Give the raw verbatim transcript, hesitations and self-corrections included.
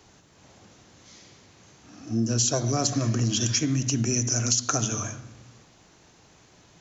Да согласна, блин, зачем я тебе это рассказываю?